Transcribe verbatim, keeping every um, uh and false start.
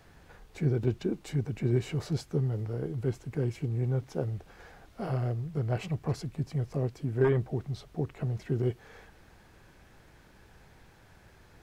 to the to the judicial system and the investigation unit and um, the National Prosecuting Authority. Very important support coming through there.